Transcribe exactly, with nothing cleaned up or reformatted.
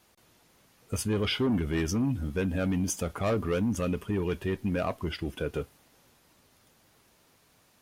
Es wäre schön gewesen, wenn Herr Minister Carlgren seine Prioritäten mehr abgestuft hätte.